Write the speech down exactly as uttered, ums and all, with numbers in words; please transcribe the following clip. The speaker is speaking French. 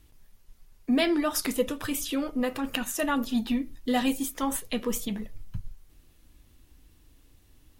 Même lorsque cette oppression n'atteint qu'un seul individu, la résistance est possible.